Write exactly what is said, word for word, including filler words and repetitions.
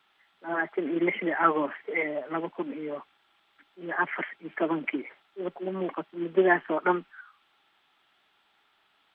labaatan iyo lixdii agost ee laba kun iyo iyo afar iyo tobankii sida kuma muuqato muddadaas oo dhan